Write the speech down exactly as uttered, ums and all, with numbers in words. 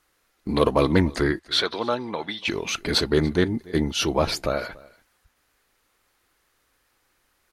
Normalmente se donan novillos que se venden en subasta.